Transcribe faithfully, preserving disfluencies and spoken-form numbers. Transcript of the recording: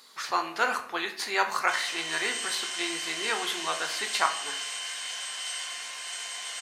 Ушлантарах полиция япӑхрах членӗре преступленийсене уҫӑмлатасси чакнӑ.